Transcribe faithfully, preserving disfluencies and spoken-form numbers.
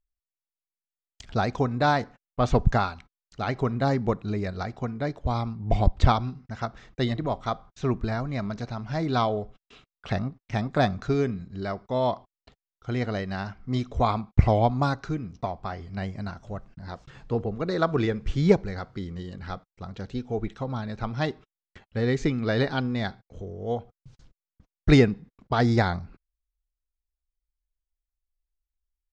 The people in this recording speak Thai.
หลายคนได้ประสบการณ์หลายคนได้บทเรียนหลายคนได้ความบอบช้ำนะครับแต่อย่างที่บอกครับสรุปแล้วเนี่ยมันจะทำให้เราแข็งแข็งแกร่งขึ้นแล้วก็เขาเรียกอะไรนะมีความพร้อมมากขึ้นต่อไปในอนาคตนะครับตัวผมก็ได้รับบทเรียนเพียบเลยครับปีนี้นะครับหลังจากที่โควิดเข้ามาเนี่ยทำให้หลายๆสิ่งหลายๆอันเนี่ยโหเปลี่ยนไปอย่าง